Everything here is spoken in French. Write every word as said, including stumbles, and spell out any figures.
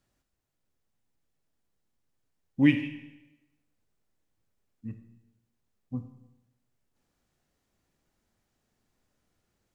Oui. Mm. Oui.